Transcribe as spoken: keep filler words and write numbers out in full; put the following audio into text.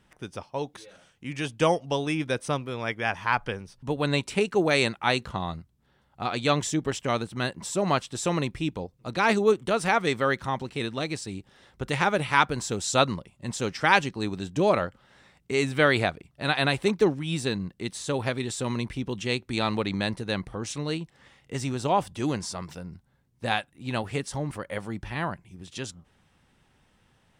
it's a hoax. Yeah. You just don't believe that something like that happens. But when they take away an icon, uh, a young superstar that's meant so much to so many people, a guy who does have a very complicated legacy, but to have it happen so suddenly and so tragically with his daughter is very heavy. And, and I think the reason it's so heavy to so many people, Jake, beyond what he meant to them personally, is he was off doing something that, you know, hits home for every parent. He was just